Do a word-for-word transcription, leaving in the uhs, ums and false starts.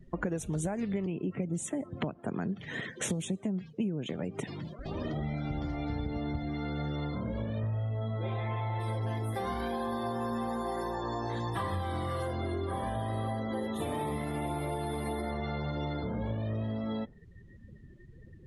kada smo zaljubljeni i kad je sve potaman. Slušajte i uživajte.